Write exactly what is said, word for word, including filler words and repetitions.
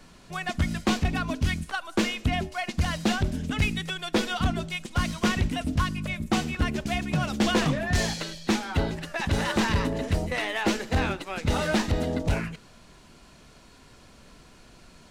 When I bring the funk, I got more tricks up my sleeve than Freddy got done. No need to do no doodle or no kicks like a rider, cause I can get funky like a baby on a bus. Yeah, yeah, that was, that was funky. All right.